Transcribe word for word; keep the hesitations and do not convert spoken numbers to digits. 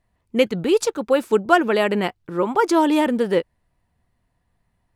நேத்து பீச்சுக்கு போய் ஃபுட்பால் விளையாடினேன். ரொம்ப ஜாலியா இருந்தது.